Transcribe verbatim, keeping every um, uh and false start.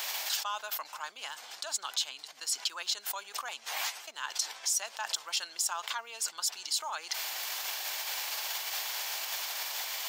Father from Crimea does not change the situation for Ukraine. Inat said that Russian missile carriers must be destroyed